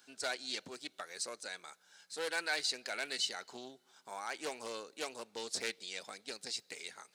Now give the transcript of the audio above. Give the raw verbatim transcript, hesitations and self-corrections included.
毋知伊会飞去别个所在嘛，所以咱爱先甲咱的社区吼啊，用好用好无车电的环境，这是第一项。